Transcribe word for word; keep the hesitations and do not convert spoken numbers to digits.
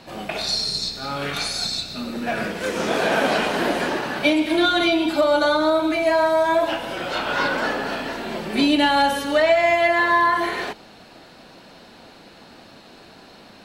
of South America. Including Colombia, Venezuela,